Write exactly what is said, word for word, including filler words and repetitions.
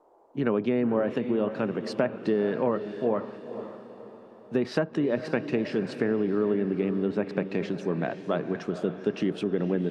you know, a game where I think we all kind of expected, or or they set the expectations fairly early in the game, and those expectations were met, right? Which was that the Chiefs were going to win the